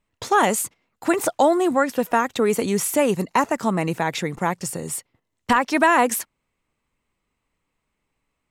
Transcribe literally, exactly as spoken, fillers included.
Plus, Quince only works with factories that use safe and ethical manufacturing practices. Pack your bags